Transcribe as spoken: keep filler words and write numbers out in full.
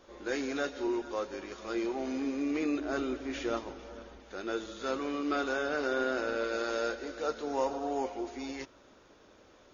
ليلة القدر خير من ألف شهر تنزل الملائكة والروح فيها